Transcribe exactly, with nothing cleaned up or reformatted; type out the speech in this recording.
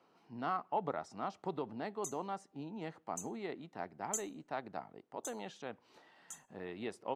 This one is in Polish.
na obraz nasz, podobnego do nas i niech panuje i tak dalej, i tak dalej. Potem jeszcze jest